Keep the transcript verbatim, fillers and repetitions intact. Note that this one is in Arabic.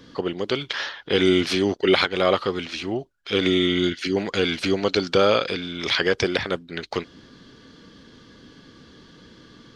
علاقة بالموديل. الفيو كل حاجة لها علاقة بالفيو. الفيو الفيو موديل ده الحاجات اللي احنا بنكون